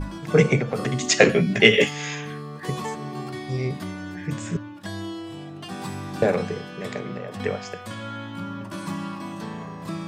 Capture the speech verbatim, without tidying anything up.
これができちゃうんで、普通に、普通なので、なんかみんなやってました。